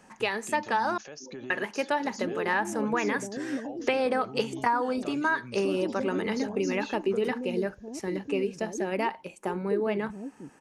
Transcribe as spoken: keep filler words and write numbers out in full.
que han sacado. La verdad es que todas las temporadas son buenas, pero esta última, eh, por lo menos los primeros capítulos, que es los- son los que he visto hasta ahora, están muy buenos